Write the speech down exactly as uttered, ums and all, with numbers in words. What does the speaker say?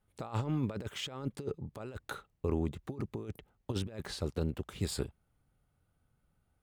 تاہم بدخشاں تہٕ بلخ روٗدۍ پوٗرٕ پٲٹھۍ ازبیک سلطنتُک حصہٕ۔